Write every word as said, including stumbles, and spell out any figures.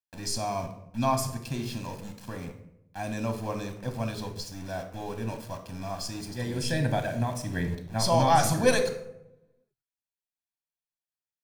this um Nazification of Ukraine. And then everyone, everyone is obviously like, well, they're not fucking Nazis. Yeah, you were saying about that Nazi raid. So, Nazi alright, so we're the